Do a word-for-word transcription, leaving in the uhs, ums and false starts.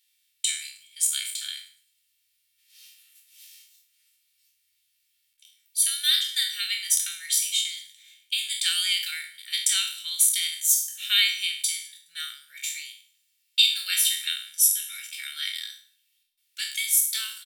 during his lifetime. So imagine them having this conversation in the Dahlia Garden at Doc Halstead's High Hampton Mountain Retreat in the Western Mountains of North Carolina. But this Doc